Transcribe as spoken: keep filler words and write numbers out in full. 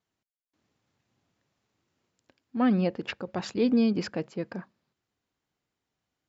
монеточка последняя дискотека